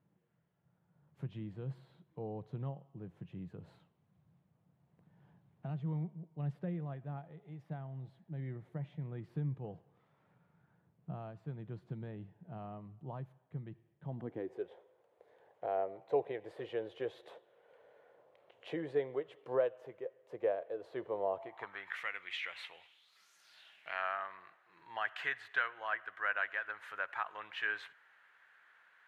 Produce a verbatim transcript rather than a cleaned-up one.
for Jesus or to not live for Jesus. And actually, when, when I say it like that, it, it sounds maybe refreshingly simple. Uh, it certainly does to me. Um, life can be complicated. Um, talking of decisions, just choosing which bread to get to get at the supermarket can be incredibly stressful. Um, my kids don't like the bread I get them for their packed lunches.